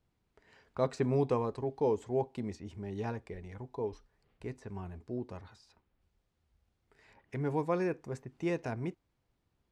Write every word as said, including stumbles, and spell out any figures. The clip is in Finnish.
Kaksi muuta ovat rukous ruokkimisihmeen jälkeen ja rukous Getsemaanen puutarhassa. Emme voi valitettavasti tietää, mit